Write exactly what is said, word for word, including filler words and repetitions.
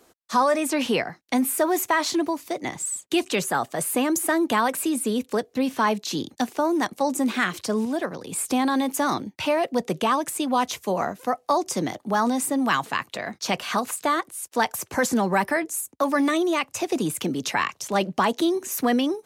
Holidays are here, and so is fashionable fitness. Gift yourself a Samsung Galaxy Z Flip three five G, a phone that folds in half to literally stand on its own. Pair it with the Galaxy Watch four for ultimate wellness and wow factor. Check health stats, flex personal records. Over ninety activities can be tracked, like biking, swimming,